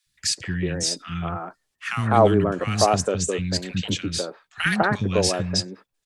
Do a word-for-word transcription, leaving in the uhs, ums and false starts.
experience, experience uh, how, how we learn to process those things, things can teach us practical lessons, lessons